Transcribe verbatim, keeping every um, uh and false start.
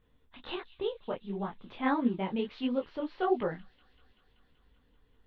I can't think what you want to tell me that makes you look so sober."